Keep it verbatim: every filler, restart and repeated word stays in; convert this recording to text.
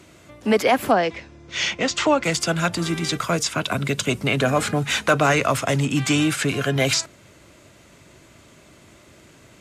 Mit Erfolg. Erst vorgestern hatte sie diese Kreuzfahrt angetreten, in der Hoffnung, dabei auf eine Idee für ihre nächsten